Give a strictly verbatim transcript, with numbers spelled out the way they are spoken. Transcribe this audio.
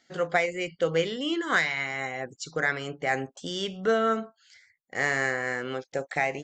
Altro paesetto bellino è sicuramente Antibes, eh, molto carino.